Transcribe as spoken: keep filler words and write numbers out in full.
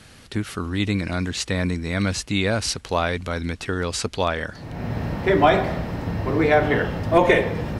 Institute for reading and understanding the M S D S supplied by the material supplier. Okay, Mike, what do we have here? Okay,